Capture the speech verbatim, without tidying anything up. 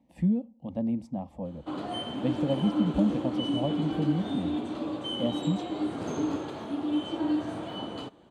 für Unternehmensnachfolge. Welche drei wichtigen Punkte kannst du aus dem heutigen Film mitnehmen? Erstens,